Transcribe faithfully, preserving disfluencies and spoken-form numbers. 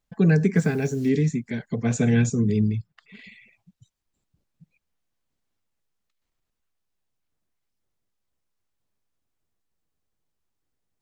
Aku nanti ke sana sendiri sih Kak, ke Pasar Ngasem ini.